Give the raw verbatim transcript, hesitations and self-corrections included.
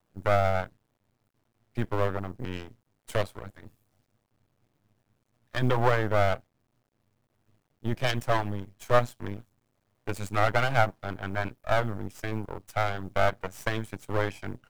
that people are going to be trustworthy. In the way that you can't tell me, trust me, this is not going to happen, and then every single time that the same situation